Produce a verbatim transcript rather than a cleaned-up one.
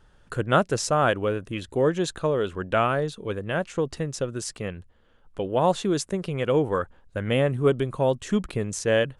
could not decide whether these gorgeous colors were dyes or the natural tints of the skin. But while she was thinking it over, the man who had been called Tubekins said,